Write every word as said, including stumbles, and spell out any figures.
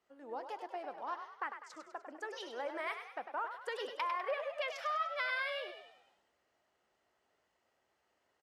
หรือว่าแกจะไปแบบว่าตัดชุดแบบเป็นเจ้าหญิงเลยไหมแบบว่าเจ้าหญิงแอเรียลที่แกชอบไง